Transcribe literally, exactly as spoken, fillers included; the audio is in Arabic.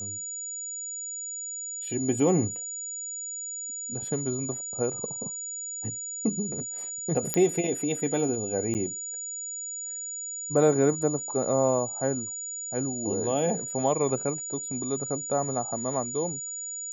شريف بيزون. ده عشان بيزون ده في القاهرة. طب في في في في بلد الغريب. بلد غريب ده اللي في القاهرة. اه حلو. حلو. والله. في مرة دخلت، اقسم بالله دخلت اعمل حمام عندهم.